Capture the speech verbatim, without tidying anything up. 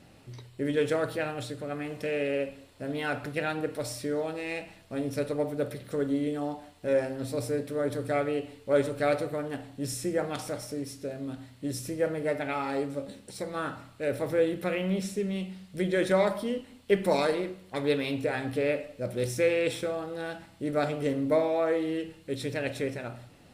I videogiochi erano sicuramente la mia più grande passione, ho iniziato proprio da piccolino, eh, non so se tu hai giocavi o hai giocato con il Sega Master System, il Sega Mega Drive, insomma eh, proprio i primissimi videogiochi, e poi ovviamente anche la PlayStation, i vari Game Boy, eccetera eccetera.